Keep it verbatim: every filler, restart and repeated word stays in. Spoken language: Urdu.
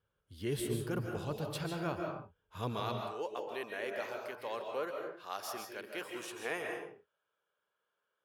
یہ سن کر بہت اچھا لگا! ہم آپ کو اپنے نئے گاہک کے طور پر حاصل کر کے خوش ہیں۔